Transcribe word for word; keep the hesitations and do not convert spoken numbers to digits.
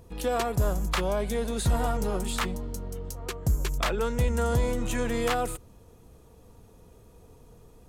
کردم تو اگه دوست هم داشتی الان اینا اینجوری حرف